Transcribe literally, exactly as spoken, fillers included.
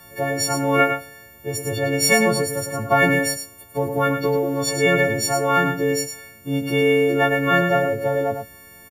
Tales amor, este realicemos estas campañas, por cuanto nos había realizado antes, y que la demanda de la